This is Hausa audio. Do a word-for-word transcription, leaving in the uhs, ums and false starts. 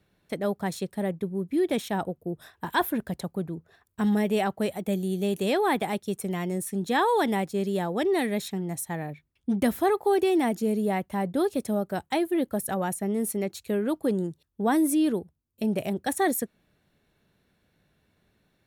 ta ɗauka shekarar dubu biyu da sha uku a Afirka ta Kudu. Amma dai akwai dalilai da yawa da ake tunanin sun jawo wa Najeriya wannan rashin nasarar. Da farko dai Najeriya ta doke tawagar Ivory Coast a wasanninsu na cikin rukuni one zero, inda 'yan ƙasar suka